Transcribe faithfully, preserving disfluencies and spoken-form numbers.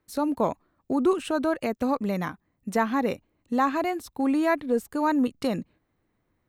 ᱫᱤᱥᱚᱢ ᱠᱚ ᱩᱫᱩᱜ ᱥᱚᱫᱚᱨ ᱮᱛᱚᱦᱚᱵ ᱞᱮᱱᱟ, ᱡᱟᱦᱟᱸᱨᱮ ᱞᱟᱦᱟᱨᱮᱱ ᱥᱠᱩᱞᱤᱭᱟᱨᱰ ᱨᱟᱹᱥᱠᱟᱹᱣᱟᱱ ᱢᱤᱫᱴᱟᱝ